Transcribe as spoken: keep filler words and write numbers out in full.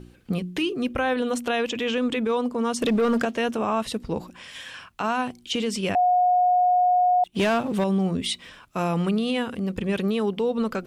Не ты неправильно настраиваешь режим ребенка, у нас ребенок от этого, а все плохо. А через я. Я волнуюсь. Мне, например, неудобно, как